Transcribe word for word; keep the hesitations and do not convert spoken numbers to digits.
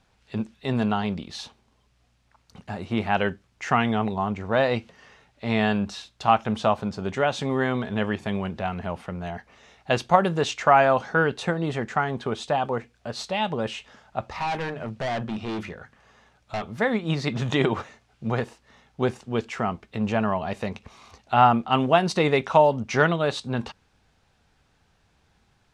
in, in the nineties. Uh, he had her trying on lingerie and talked himself into the dressing room, and everything went downhill from there. As part of this trial, her attorneys are trying to establish, establish a pattern of bad behavior. Uh, very easy to do with, with, with Trump in general, I think. Um, on Wednesday, they called journalist Nat-